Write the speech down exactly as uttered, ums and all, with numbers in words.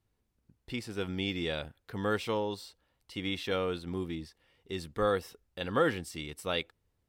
pieces of media, commercials, T V shows, movies, is birth an emergency. It's like